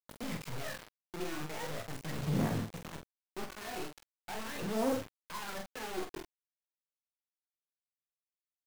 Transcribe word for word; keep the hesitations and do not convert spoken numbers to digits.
Okay. All right. Well, uh, so